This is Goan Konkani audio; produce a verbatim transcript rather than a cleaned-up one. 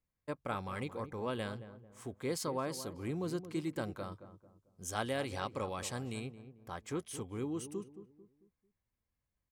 त्या प्रामाणीक ऑटोवाल्यान फुके सवाय सगळी मजत केली तांकां, जाल्यार ह्या प्रवाशांनी ताच्योच सगळ्यो वस्तू